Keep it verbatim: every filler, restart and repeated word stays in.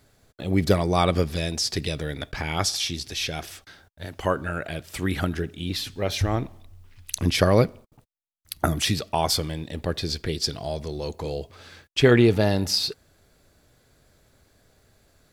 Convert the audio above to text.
and we've done a lot of events together in the past. She's the chef and partner at three hundred East Restaurant in Charlotte. Um, she's awesome and, and participates in all the local charity events.